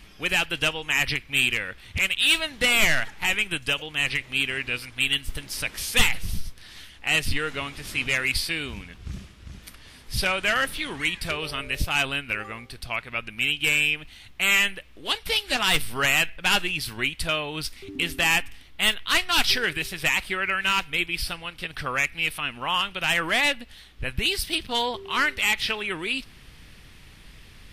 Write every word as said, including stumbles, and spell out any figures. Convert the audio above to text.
without the double magic meter. And even there, having the double magic meter doesn't mean instant success, as you're going to see very soon. So there are a few retos on this island that are going to talk about the minigame, and one thing that I've read about these retos is that, and I'm not sure if this is accurate or not, maybe someone can correct me if I'm wrong, but I read that these people aren't actually re-